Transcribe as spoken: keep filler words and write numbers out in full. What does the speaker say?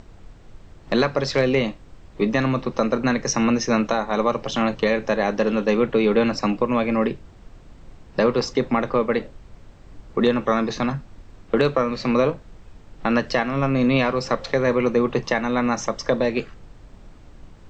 ಎಲ್ಲ ಪರೀಕ್ಷೆಗಳಲ್ಲಿ ವಿಜ್ಞಾನ ಮತ್ತು ತಂತ್ರಜ್ಞಾನಕ್ಕೆ ಸಂಬಂಧಿಸಿದಂಥ ಹಲವಾರು ಪ್ರಶ್ನೆಗಳನ್ನು ಕೇಳಿರ್ತಾರೆ. ಆದ್ದರಿಂದ ದಯವಿಟ್ಟು ಈ ವಿಡಿಯೋನ ಸಂಪೂರ್ಣವಾಗಿ ನೋಡಿ, ದಯವಿಟ್ಟು ಸ್ಕಿಪ್ ಮಾಡ್ಕೋಬೇಡಿ. ವಿಡಿಯೋನ ಪ್ರಾರಂಭಿಸೋಣ. ವಿಡಿಯೋ ಪ್ರಾರಂಭಿಸೋ ಮೊದಲು ನನ್ನ ಚಾನಲನ್ನು ಇನ್ನೂ ಯಾರು ಸಬ್ಸ್ಕ್ರೈಬ್ ಆಗಿಲ್ಲ, ದಯವಿಟ್ಟು ಚಾನಲನ್ನು ಸಬ್ಸ್ಕ್ರೈಬ್ ಆಗಿ